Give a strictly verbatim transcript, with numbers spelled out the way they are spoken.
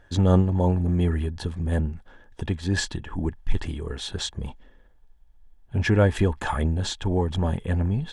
There is none among the myriads of men that existed who would pity or assist me. And should I feel kindness towards my enemies?